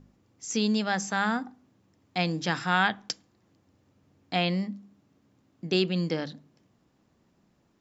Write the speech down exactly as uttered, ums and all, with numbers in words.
Srinivasa and Jagat and Davinder.